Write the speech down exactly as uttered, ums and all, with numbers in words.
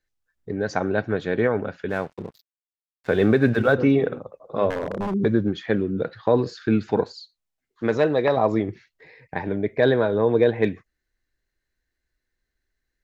الناس عاملاها في مشاريع ومقفلاها وخلاص. فالإمبيدد دلوقتي، اه الإمبيدد مش حلو دلوقتي خالص في الفرص. ما زال مجال عظيم. احنا بنتكلم على ان هو مجال حلو.